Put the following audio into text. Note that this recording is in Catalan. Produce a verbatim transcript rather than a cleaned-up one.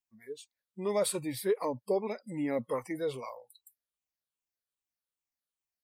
A més, no va satisfer al poble ni al partit eslau.